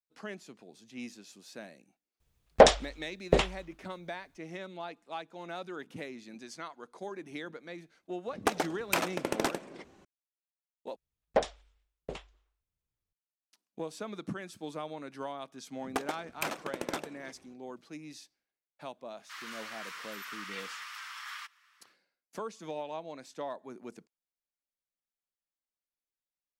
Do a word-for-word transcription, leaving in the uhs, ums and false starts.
principles Jesus was saying. Maybe they had to come back to him like, like on other occasions. It's not recorded here, but maybe, well, what did you really mean, Lord? Well, well, some of the principles I want to draw out this morning that I, I pray, and I've been asking, Lord, please help us to know how to pray through this. First of all, I want to start with, with the